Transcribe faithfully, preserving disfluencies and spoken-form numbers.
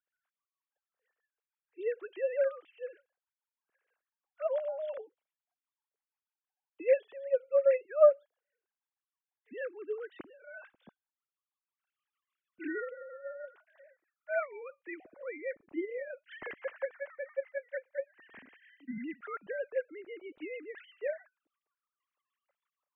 Я потерялся. Ау! Если меня кто найдет, я буду очень рад. А вот и мой обед. Никуда ты от меня не денешься.